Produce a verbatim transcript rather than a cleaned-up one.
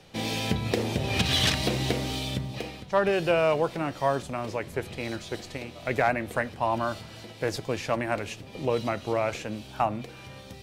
Started uh, working on cars when I was like fifteen or sixteen. A guy named Frank Palmer basically showed me how to load my brush and how